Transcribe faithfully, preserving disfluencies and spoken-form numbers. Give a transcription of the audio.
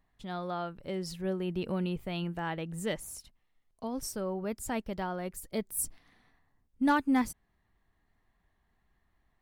love is really the only thing that exists. Also, with psychedelics, it's not necessarily